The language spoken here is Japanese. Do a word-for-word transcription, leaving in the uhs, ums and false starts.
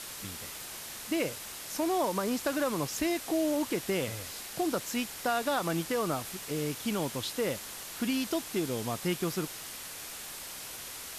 でその、まあ、インスタグラムの成功を受けて、えー、今度はツイッターが、まあ、似たような、えー、機能としてフリートっていうのをまあ提供する